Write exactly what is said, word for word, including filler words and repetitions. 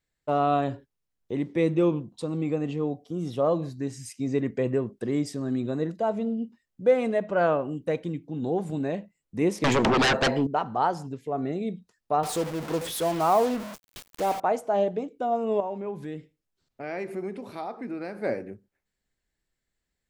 Tá, ele perdeu, se eu não me engano, ele jogou quinze jogos, desses quinze ele perdeu três, se eu não me engano. Ele tá vindo bem, né, para um técnico novo, né? Desse que jogou na técnico da base do Flamengo e passou pro profissional e capaz tá arrebentando, ao meu ver. É, e foi muito rápido, né, velho?